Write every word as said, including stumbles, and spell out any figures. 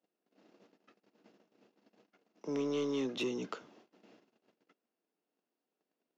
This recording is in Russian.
у меня нет денег